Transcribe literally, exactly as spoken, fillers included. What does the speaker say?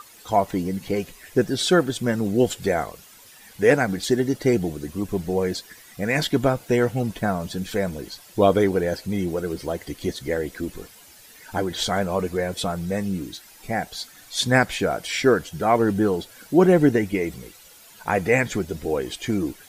coffee and cake that the servicemen wolfed down. Then I would sit at a table with a group of boys and ask about their hometowns and families, while they would ask me what it was like to kiss Gary Cooper. I would sign autographs on menus, caps, snapshots, shirts, dollar bills, whatever they gave me. I danced with the boys, too,